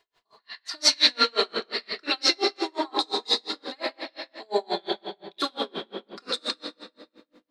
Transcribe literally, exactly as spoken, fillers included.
사실은 그냥 십오 퍼센트만 주고 싶은데 어, 좀 그